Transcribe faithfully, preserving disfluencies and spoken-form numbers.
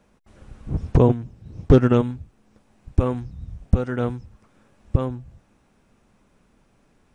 Pum, ba-da-dum, pum, ba-da-dum, pum.